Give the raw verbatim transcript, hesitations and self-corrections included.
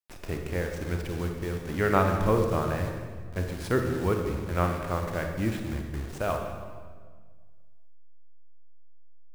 Take care, said Mister Wickfield, that you're not imposed on, eh? And you certainly would be, and on the contract you should make for yourself.